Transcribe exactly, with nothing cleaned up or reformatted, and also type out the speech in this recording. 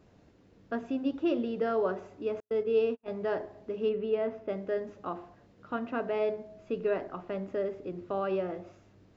a syndicate leader was yesterday handed the heaviest sentence of contraband cigarette offences in four years